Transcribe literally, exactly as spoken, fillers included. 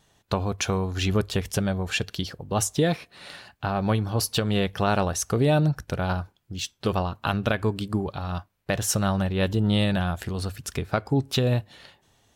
toho, čo v živote chceme vo všetkých oblastiach. A mojím hosťom je Klára Leskovian, ktorá vyštudovala andragogiku a personálne riadenie na Filozofickej fakulte.